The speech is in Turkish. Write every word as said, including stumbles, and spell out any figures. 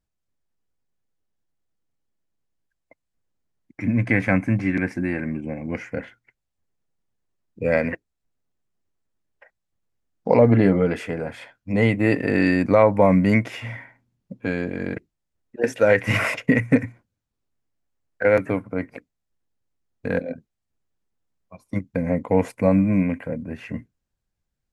Günlük yaşantın cilvesi diyelim biz ona. Boş ver. Yani olabiliyor böyle şeyler. Neydi? Ee, love bombing. E, gaslighting. Kara toprak. E, ghosting de ne? Ghostlandın mı kardeşim?